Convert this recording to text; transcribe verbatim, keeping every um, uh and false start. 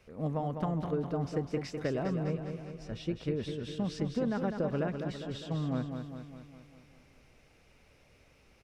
On va entendre dans cet extrait-là, mais sachez que ce sont ces deux narrateurs-là qui se sont... Euh,